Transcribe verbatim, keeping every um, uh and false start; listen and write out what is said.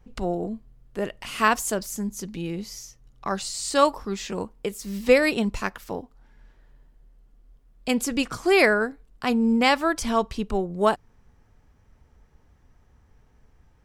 people that have substance abuse are so crucial. It's very impactful. And to be clear, I never tell people what